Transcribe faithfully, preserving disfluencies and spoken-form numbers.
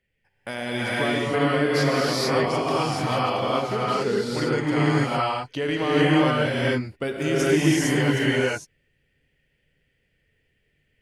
And he's right there. What do you think? Get him on, but he's the